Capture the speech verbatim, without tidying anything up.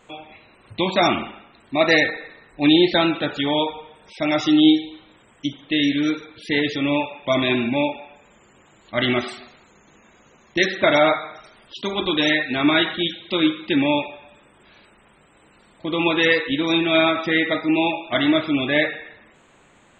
土山までお兄さんたちを探しに行っている聖書の場面もあります。ですから、一言で生意気と言っても、子供でいろいろな性格もありますので、